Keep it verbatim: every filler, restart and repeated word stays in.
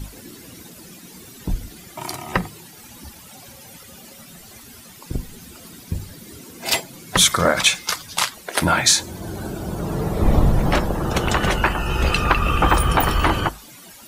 Scratch. Nice.